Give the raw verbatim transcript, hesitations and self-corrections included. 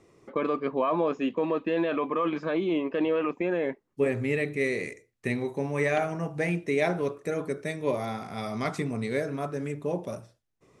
Recuerdo que jugamos y cómo tiene a los Brawlers ahí, en qué nivel los tiene. Pues mire que tengo como ya unos veinte y algo, creo que tengo a, a máximo nivel, más de mil copas.